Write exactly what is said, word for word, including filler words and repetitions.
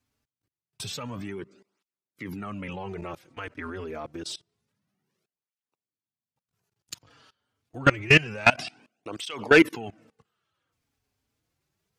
To some of you, if you've known me long enough, it might be really obvious. We're going to get into that. I'm so grateful